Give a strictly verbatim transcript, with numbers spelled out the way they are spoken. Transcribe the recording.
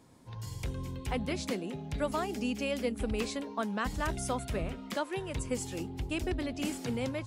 Additionally, provide detailed information on MATLAB software covering its history, capabilities in image